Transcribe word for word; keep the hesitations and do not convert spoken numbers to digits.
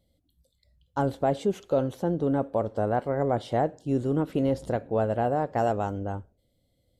Els baixos consten d'una porta d'arc rebaixat i d'una finestra quadrada a cada banda.